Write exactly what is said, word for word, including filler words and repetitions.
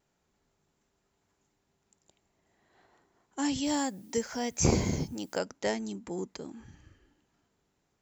а я отдыхать никогда не буду